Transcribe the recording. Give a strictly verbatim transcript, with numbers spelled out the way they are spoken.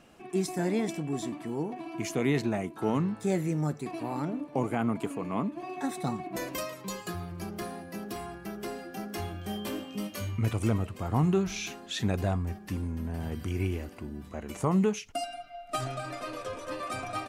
Ιστορίες του μπουζουκιού. Ιστορίες λαϊκών και δημοτικών οργάνων και φωνών. Αυτό. Με το βλέμμα του παρόντος συναντάμε την εμπειρία του παρελθόντος